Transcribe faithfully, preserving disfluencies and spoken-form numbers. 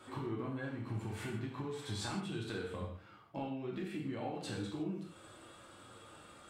Det kunne jo godt være, at vi kunne få flyttet det kursus til Samsø i stedet for. Og det fik vi overtalt skolen.